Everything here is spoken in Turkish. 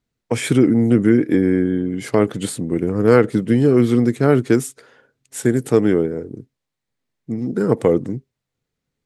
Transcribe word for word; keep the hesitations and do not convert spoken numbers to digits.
aşırı ünlü bir e, şarkıcısın böyle. Hani herkes, dünya üzerindeki herkes seni tanıyor yani. Ne yapardın?